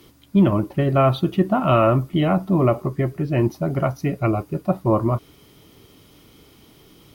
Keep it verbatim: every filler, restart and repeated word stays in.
Inoltre la società ha ampliato la propria presenza grazie alla piattaforma